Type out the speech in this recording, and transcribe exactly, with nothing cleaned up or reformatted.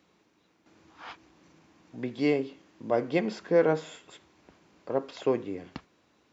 богемская рапсодия